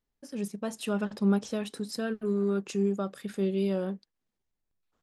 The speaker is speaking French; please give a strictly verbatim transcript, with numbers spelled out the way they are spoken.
Je sais pas si tu vas faire ton maquillage tout seul ou tu vas préférer euh,